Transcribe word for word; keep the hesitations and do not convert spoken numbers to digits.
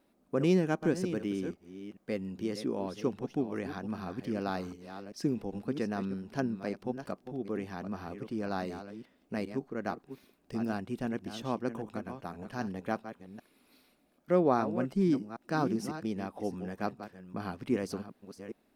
วันนี้นะครับพฤหัสบดีเป็น พี เอส ยู ออ ช่วงพบผู้บริหารมหาวิทยาลัยซึ่งผมก็จะนำท่านไปพบกับผู้บริหารมหาวิทยาลัยในทุกระดับถึงงานที่ท่านรับผิดชอบและโครงการต่างๆของท่านนะครับระหว่างวันที่เก้าถึงสิบมีนาคมนะครับมหาวิทยาลัยสงขลา